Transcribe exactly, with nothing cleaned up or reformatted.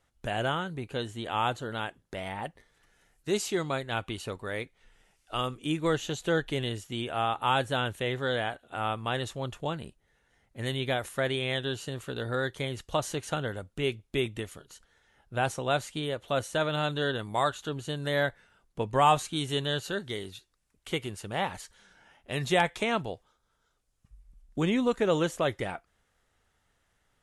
bet on because the odds are not bad. This year might not be so great. Um, Igor Shesterkin is the uh, odds-on favorite at uh, minus one twenty. And then you got Freddie Anderson for the Hurricanes, plus six hundred, a big, big difference. Vasilevsky at plus seven hundred, and Markstrom's in there. Bobrovsky's in there. Sergei's kicking some ass. And Jack Campbell. When you look at a list like that,